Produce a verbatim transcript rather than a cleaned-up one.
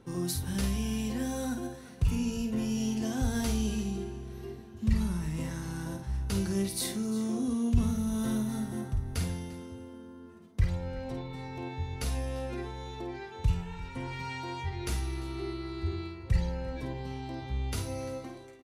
होस भएर तिमीलाई माया गर्छु म